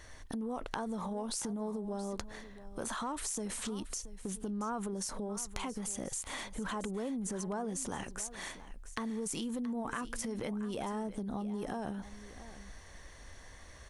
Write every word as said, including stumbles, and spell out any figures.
And what other horse in all the world was half so fleet as the marvellous horse Pegasus, who had wings as well as legs, and was even more active in the air than on the earth?